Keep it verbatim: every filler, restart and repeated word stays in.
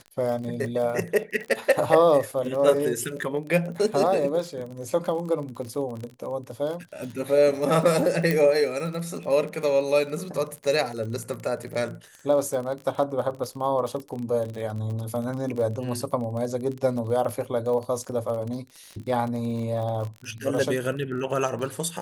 فيعني ال اه فاللي هو نقطة ايه. اسلام كامونجا. اه يا باشا، من اسلام كامونجا لأم كلثوم، انت هو انت فاهم. انت فاهم. ايوه ايوه، انا نفس الحوار كده والله، الناس بتقعد تتريق على الليسته بتاعتي فعلا. لا بس يعني اكتر حد بحب اسمعه هو رشاد قنبال، يعني من الفنانين اللي بيقدموا مم. موسيقى مميزة جدا وبيعرف يخلق جو خاص كده في اغانيه. يعني آه، مش ده اللي رشاد. بيغني باللغه العربيه الفصحى؟